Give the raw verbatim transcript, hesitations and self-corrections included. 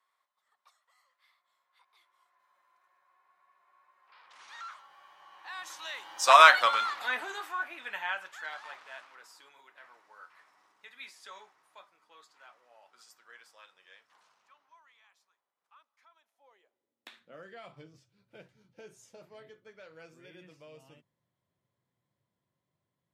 Saw that coming. I mean, who the fuck even has a trap like that and would assume it would ever work? You have to be so fucking close to that wall. This is the greatest line in the game. Don't worry, Ashley. I'm coming for you. There we go. It's, it's the fucking thing that resonated the most. With